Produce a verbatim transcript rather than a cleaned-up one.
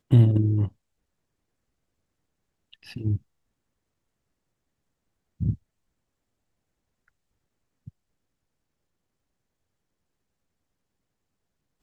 Hum, sim.